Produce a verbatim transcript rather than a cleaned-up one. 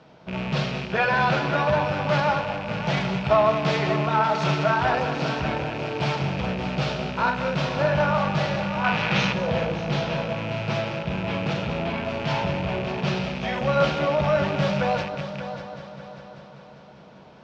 Then out of nowhere, you caught me by surprise. I couldn't help it, I could guess. You were doing